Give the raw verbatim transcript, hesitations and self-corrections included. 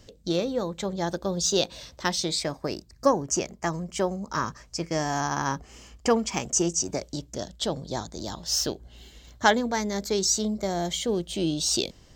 也有重要的贡献，它是社会构建当中啊这个中产阶级的一个重要的要素。好，另外呢，最新的数据显